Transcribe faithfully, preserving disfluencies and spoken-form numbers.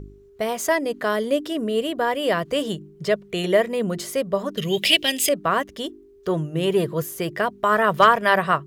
पैसा निकालने की मेरी बारी आते ही जब टेलर ने मुझसे बहुत रूखेपन से बात की तो मेरे गुस्से का पारावार न रहा।